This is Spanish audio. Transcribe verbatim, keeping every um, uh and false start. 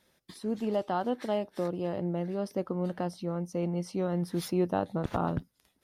Su dilatada trayectoria en medios de comunicación se inició en su ciudad natal.